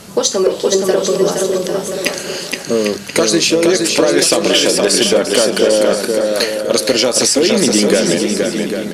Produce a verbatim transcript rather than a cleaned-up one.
Вот что мы будем Каждый человек вправе сам решать для себя, как распоряжаться своими деньгами.